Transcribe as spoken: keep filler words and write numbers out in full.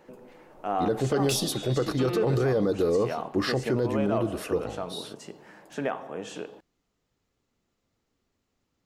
Il accompagne ainsi son compatriote André Amador au championnat du monde de Florence.